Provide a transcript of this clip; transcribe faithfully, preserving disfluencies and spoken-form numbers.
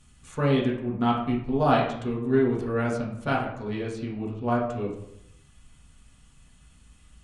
afraid it would not be polite to agree with her as emphatically as he would have liked to have.